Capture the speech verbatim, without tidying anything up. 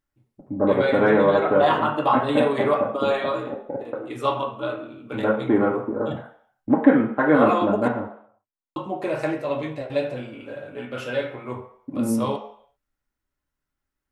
بلا يبقى يبقى بطارية ولا نلاقي بتاع. حد بعدية ويروح بقى يظبط بقى البني آدمين نفسي كلهم. نفسي اه. ممكن حاجة أنا أنا لو ممكن أتمناها. ممكن أخلي طلبين ثلاثة للبشرية كلهم، بس مم. هو